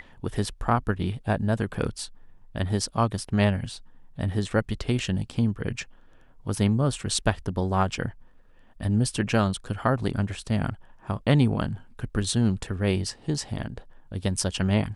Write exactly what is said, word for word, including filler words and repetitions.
with his property at Nethercoats, and his august manners, and his reputation at Cambridge, was a most respectable lodger, and Mister Jones could hardly understand how anyone could presume to raise his hand against such a man.